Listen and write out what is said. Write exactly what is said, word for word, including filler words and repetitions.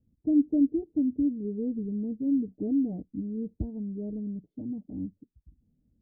Tamsant-is am tid d wid yemmuten deg wannar n yisaɣ mgal ameksa afransi.